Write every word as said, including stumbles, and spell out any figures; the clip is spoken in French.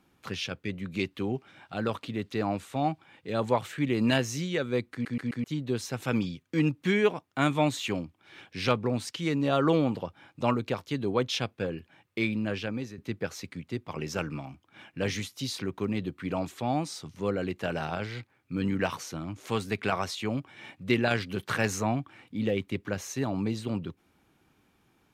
échappé du ghetto alors qu'il était enfant et avoir fui les nazis avec une partie de sa famille. Une pure invention. Jablonski est né à Londres, dans le quartier de Whitechapel, et il n'a jamais été persécuté par les Allemands. La justice le connaît depuis l'enfance, vol à l'étalage, menu larcin, fausse déclaration. Dès l'âge de treize ans, il a été placé en maison de